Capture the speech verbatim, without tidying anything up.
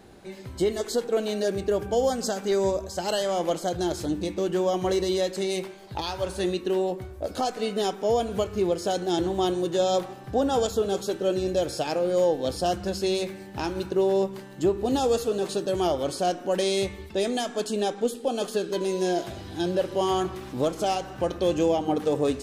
જે નક્ષત્રોની અંદર મિત્રો પવન સાથે સારા એવા વરસાદના સંકેતો જોવા મળી રહ્યા છે। આ વર્ષે મિત્રો અખાત્રીજના પવન પરથી વરસાદના અનુમાન મુજબ પુનઃવસુ નક્ષત્રની અંદર સારો એવો વરસાદ થશે। આમ મિત્રો જો પુનઃવસુ નક્ષત્રમાં વરસાદ પડે તો એમના પછીના પુષ્પ નક્ષત્રની અંદર પણ વરસાદ પડતો જોવા મળતો હોય છે।